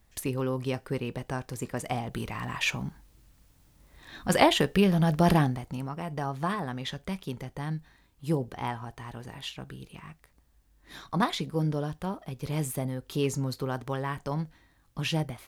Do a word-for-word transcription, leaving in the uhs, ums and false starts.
pszichológia körébe tartozik az elbírálásom. Az első pillanatban rám vetné magát, de a vállam és a tekintetem jobb elhatározásra bírják. A másik gondolata, egy rezzenő kézmozdulatból látom, a zsebe